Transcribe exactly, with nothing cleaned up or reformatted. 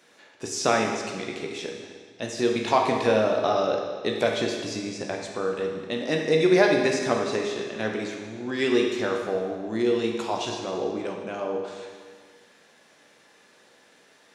the science communication. And so you'll be talking to uh, infectious disease expert, and, and, and, and you'll be having this conversation, and everybody's really careful, really cautious about what we don't know.